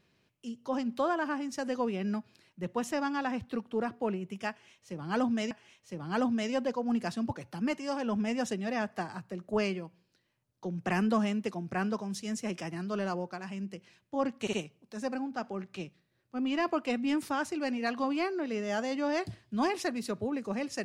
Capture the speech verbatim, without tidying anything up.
y cogen todas las agencias de gobierno, después se van a las estructuras políticas, se van a los medios, se van a los medios de comunicación, porque están metidos en los medios, señores, hasta, hasta el cuello, comprando gente, comprando conciencias y callándole la boca a la gente. ¿Por qué? Usted se pregunta ¿por qué? Pues mira, porque es bien fácil venir al gobierno y la idea de ellos es, no es el servicio público, es el servicio